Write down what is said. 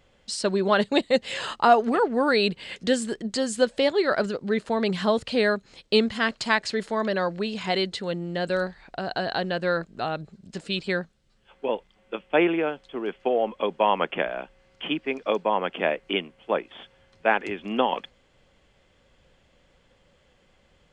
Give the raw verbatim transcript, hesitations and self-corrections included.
So we want to, uh, we're worried, does the, does the failure of reforming healthcare impact tax reform, and are we headed to another uh, another uh, defeat here? Well, the failure to reform Obamacare, keeping Obamacare in place, that is not